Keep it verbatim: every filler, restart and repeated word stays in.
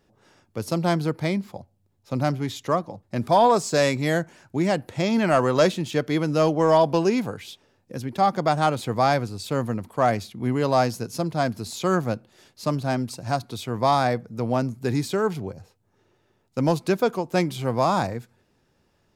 but sometimes they're painful. Sometimes we struggle. And Paul is saying here, we had pain in our relationship even though we're all believers. As we talk about how to survive as a servant of Christ, we realize that sometimes the servant sometimes has to survive the one that he serves with. The most difficult thing to survive